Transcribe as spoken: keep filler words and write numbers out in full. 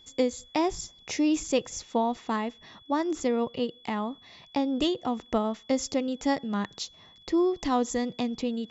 IS S three six four five one Zero eight L and Date of birth IS twenty Third March two thousand and twenty